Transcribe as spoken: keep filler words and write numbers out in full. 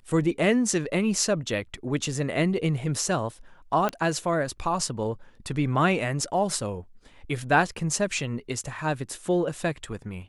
For the ends of any subject which is an end in himself ought as far as possible to be my ends also, if that conception is to have its full effect with me.